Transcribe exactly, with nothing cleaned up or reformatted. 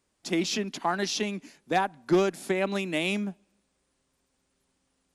tarnishing that good family name?